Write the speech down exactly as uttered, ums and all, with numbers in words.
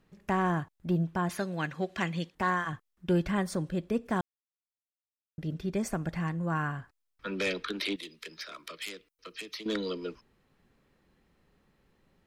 เฮกตาร์ดินป่าสงวน หกพัน เฮกตาร์โดยท่านสมเพชรได้กล่าวดินที่ได้สัมปทานว่ามันแบ่งพื้นที่ดินเป็นสามประเภทประเภทที่หนึ่งมัน